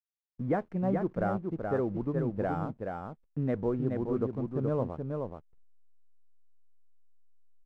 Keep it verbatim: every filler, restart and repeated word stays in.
Jak najdu práci, kterou budu mít rád, nebo ji budu dokonce milovat.